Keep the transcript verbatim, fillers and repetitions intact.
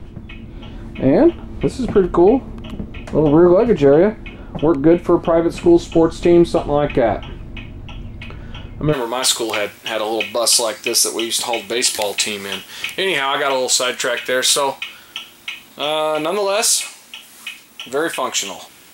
And this is pretty cool. Little rear luggage area. Work good for a private school, sports team, something like that. I remember my school had, had a little bus like this that we used to haul the baseball team in. Anyhow, I got a little sidetracked there. So, uh, nonetheless, very functional.